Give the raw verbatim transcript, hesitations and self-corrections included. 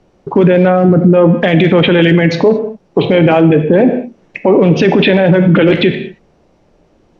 खुद है ना मतलब एंटी सोशल एलिमेंट्स को उसमें डाल देते हैं और उनसे कुछ है ना ऐसा गलत चीज